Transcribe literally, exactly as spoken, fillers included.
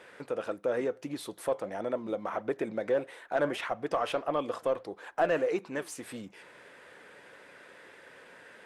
انت دخلتها هي بتيجي صدفة. يعني انا لما حبيت المجال انا مش حبيته عشان انا اللي اخترته، انا لقيت نفسي فيه.